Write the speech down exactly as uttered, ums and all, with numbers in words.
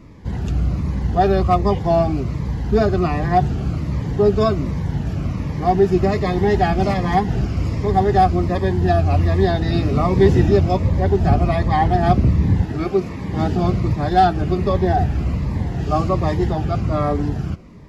ไว้โดยความครอบครองเพื่อจำหน่ายนะครับเบื้องต้นเรามีสิทธิ์ให้การไม่ให้การก็ได้นะพวกคำให้การคุณใช้เป็นพยานฐานการพิจารณาดีเรามีสิทธิ์ที่จะพบแค่ปรึกษาทนายความนะครับหรือโทรปรึกษาญาติในเบื้องต้นเนี่ยเราต้องไปที่กองบังคับการ